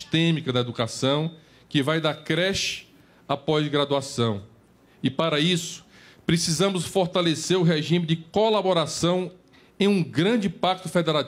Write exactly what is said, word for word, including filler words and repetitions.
sistêmica da educação, que vai da creche à pós-graduação. E, para isso, precisamos fortalecer o regime de colaboração em um grande pacto federativo